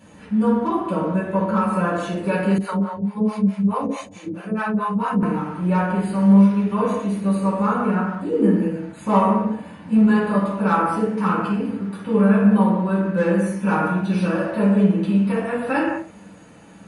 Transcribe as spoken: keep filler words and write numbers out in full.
No po to, by pokazać, jakie są możliwości reagowania, jakie są możliwości stosowania innych form i metod pracy, takich, które mogłyby sprawić, że te wyniki, te efekty